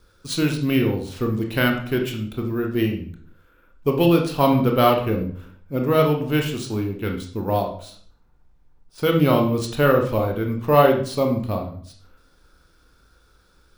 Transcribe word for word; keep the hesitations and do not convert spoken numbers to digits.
Officers' meals from the camp kitchen to the ravine. The bullets hummed about him and rattled viciously against the rocks. Semyon was terrified and cried sometimes.